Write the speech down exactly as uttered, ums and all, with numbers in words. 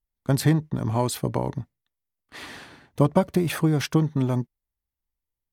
ganz hinten im Haus verborgen. Dort backte ich früher stundenlang.